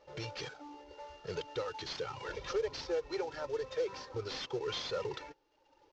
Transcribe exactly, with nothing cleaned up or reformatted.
beacon in the darkest hour. The critics said we don't have what it takes. When the score is settled,